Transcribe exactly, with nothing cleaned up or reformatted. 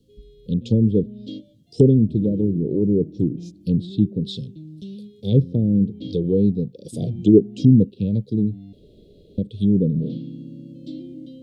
In terms of putting together your order of proof and sequencing, I find the way that if I do it too mechanically, I don't have to hear it anymore.